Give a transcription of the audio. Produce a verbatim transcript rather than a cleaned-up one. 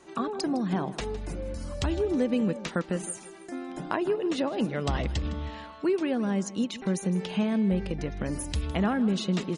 optimal health. Are you living with purpose? Are you enjoying your life? We realize each person can make a difference, and our mission is